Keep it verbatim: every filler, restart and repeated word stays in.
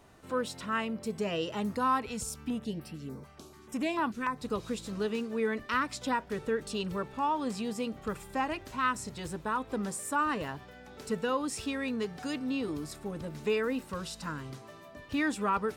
first time today and God is speaking to you. Today on Practical Christian Living, we're in Acts chapter thirteen, where Paul is using prophetic passages about the Messiah to those hearing the good news for the very first time. Here's Robert